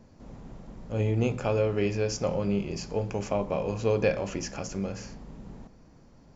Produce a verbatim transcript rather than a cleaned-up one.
a unique colour raises not only its own profile but also that of its customers